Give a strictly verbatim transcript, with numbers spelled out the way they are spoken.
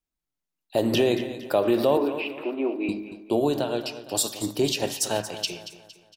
Андрей Гаврилович түүний үгийг дуугүй дагаж бусад хэнтэй ч харилцгаа байжээ.